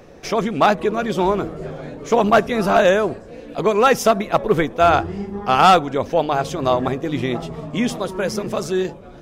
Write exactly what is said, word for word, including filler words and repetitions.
Chove mais do que no Arizona, chove mais do que em Israel. Agora lá eles sabem aproveitar a água de uma forma mais racional, mais inteligente. Isso nós precisamos fazer.